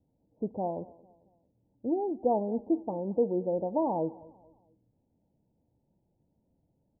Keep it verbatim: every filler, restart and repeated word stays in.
because we're going to find the Wizard of Oz.